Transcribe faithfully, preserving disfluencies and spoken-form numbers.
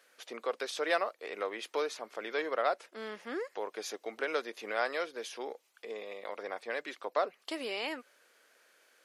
Agustín Cortés Soriano, el obispo de San Feliu de Llobregat, uh-huh. porque se cumplen los diecinueve años de su eh, ordenación episcopal. ¡Qué bien!